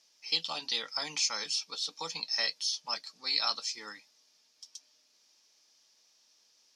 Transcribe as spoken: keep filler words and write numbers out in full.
headlined their own shows with supporting acts like We Are the Fury.